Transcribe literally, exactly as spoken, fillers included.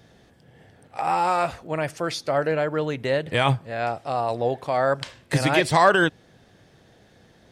Uh, when I first started, I really did. Yeah? Yeah, uh, low carb. Because it I, gets harder.